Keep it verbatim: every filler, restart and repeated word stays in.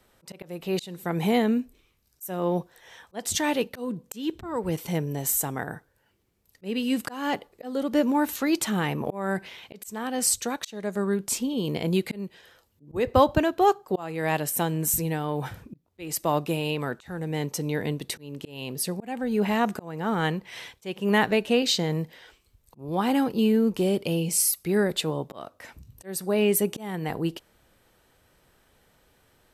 take a vacation from him. So let's try to go deeper with him this summer. Maybe you've got a little bit more free time, or it's not as structured of a routine, and you can whip open a book while you're at a son's, you know, baseball game or tournament and you're in between games or whatever you have going on, taking that vacation. Why don't you get a spiritual book? There's ways, again, that we can